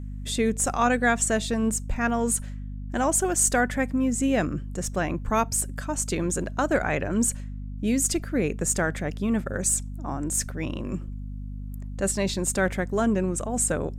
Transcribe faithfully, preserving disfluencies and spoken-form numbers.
shoots, autograph sessions, panels, and also a Star Trek museum displaying props, costumes, and other items used to create the Star Trek universe on screen. Destination Star Trek London was also